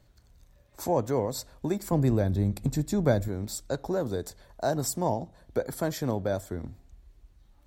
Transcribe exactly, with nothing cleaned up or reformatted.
Four doors lead from the landing into two bedrooms, a closet, and a small but functional bathroom.